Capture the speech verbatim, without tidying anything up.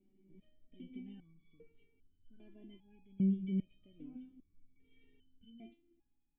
Sintime însuți, fără a avea nevoie de nimic din exterior. Prin